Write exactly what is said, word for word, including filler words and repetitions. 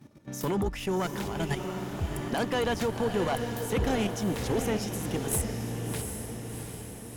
その目標は変わらない。南海ラジオ工業は世界一に挑戦し続けます。